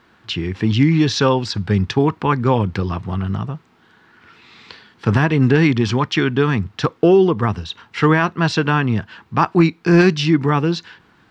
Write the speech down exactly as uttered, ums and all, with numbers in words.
you, for you yourselves have been taught by God to love one another. For that indeed is what you are doing to all the brothers throughout Macedonia. But we urge you, brothers,